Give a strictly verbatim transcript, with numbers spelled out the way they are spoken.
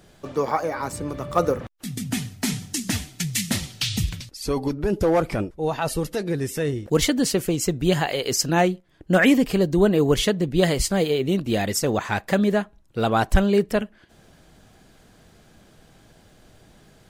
Doha ee caasimada Qatar. soo gudbinta warkan waxa suurta gelisay warshada safaysa biyaha ee Isnaay. noocyada kala duwan ee warshada biyaha Isnaay ee idin diyaarisay waxa kamida labaatan litir